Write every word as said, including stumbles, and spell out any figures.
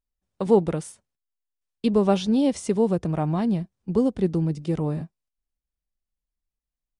в образ. Ибо важнее всего в этом романе было придумать героя.